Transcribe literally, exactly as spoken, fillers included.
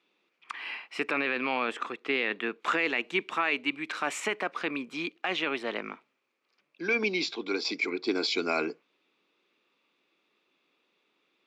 C'est un événement scruté de près. La Gay Pride débutera cet après-midi à Jérusalem. Le ministre de la Sécurité nationale